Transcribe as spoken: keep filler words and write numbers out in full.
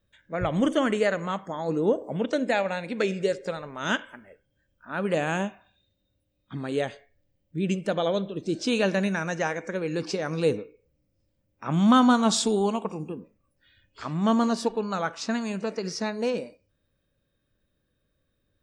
వాళ్ళు అమృతం అడిగారమ్మా పావులు, అమృతం తేవడానికి బయలుదేరుతున్నానమ్మా అన్నాడు. ఆవిడ అమ్మయ్యా వీడింత బలవంతుడు తెచ్చేయగలడని నాన్న జాగ్రత్తగా వెళ్ళొచ్చే అనలేదు. అమ్మ మనస్సు అని ఒకటి ఉంటుంది. అమ్మ మనస్సుకున్న లక్షణం ఏమిటో తెలుసా అండి?